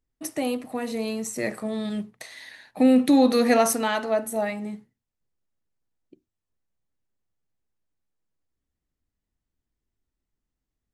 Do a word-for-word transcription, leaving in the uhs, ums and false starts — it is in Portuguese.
muito tempo com agência, com, com tudo relacionado a design.